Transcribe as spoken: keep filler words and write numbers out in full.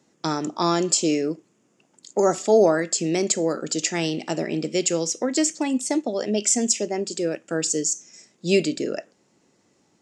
um, onto or for to mentor or to train other individuals, or just plain simple, it makes sense for them to do it versus you to do it.